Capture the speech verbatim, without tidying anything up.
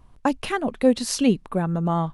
I cannot go to sleep, Grandmamma.